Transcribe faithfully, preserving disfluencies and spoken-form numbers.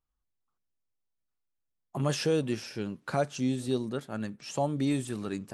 Ama şöyle düşün, kaç yüzyıldır, hani son bir yüzyıldır